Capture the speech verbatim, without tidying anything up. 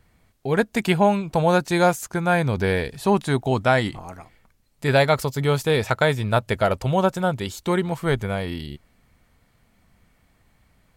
俺って基本友達が少ないので、小中高大で大学卒業して社会人になってから友達なんて一人も増えてない。